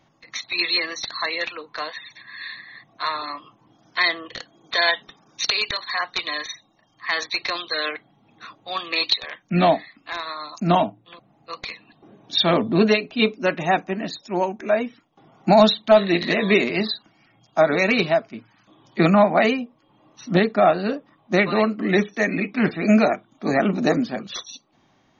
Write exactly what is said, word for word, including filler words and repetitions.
experienced higher lokas, um, and that state of happiness has become their own nature. No. Uh, no. no. Okay. So, do they keep that happiness throughout life? Most of the babies are very happy. You know why? Because they why? don't lift a little finger to help themselves.